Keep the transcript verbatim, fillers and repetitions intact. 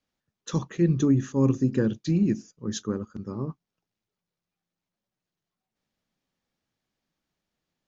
Tocyn dwyffordd i Gaerdydd, os gwelwch yn dda.